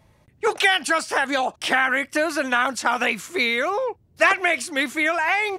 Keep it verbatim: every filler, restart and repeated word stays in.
You can't just have your characters announce how they feel. That makes me feel angry.